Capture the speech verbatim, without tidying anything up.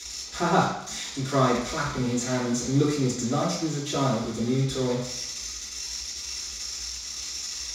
"Ha ha!" he cried, clapping his hands and looking as delighted as a child with a new toy.